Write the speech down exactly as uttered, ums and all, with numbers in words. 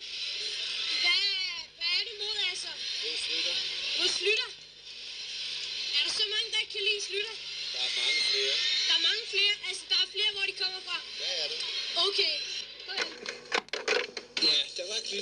Hvad, hvad er det mod, altså? Mod Slytter. Mod Slytter? Er der så mange, der ikke kan lide Slytter? Der er mange flere. Der er mange flere? Altså, der er flere, hvor de kommer fra? Ja, er det. Okay. Okay. Ja, der var et